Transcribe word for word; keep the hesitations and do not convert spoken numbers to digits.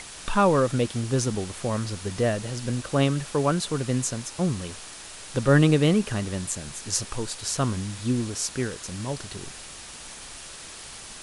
The power of making visible the forms of the dead has been claimed for one sort of incense only. The burning of any kind of incense is supposed to summon viewless spirits in multitude.